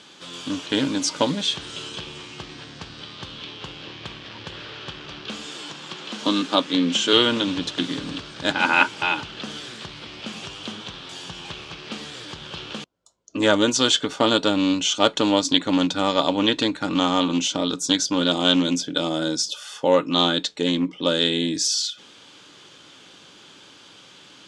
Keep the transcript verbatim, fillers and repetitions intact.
Okay, und jetzt komme ich. Und habe ihm schön einen Hit gegeben. Ja, wenn es euch gefallen hat, dann schreibt doch mal was in die Kommentare, abonniert den Kanal und schaltet das nächste Mal wieder ein, wenn es wieder heißt Fortnite Gameplays.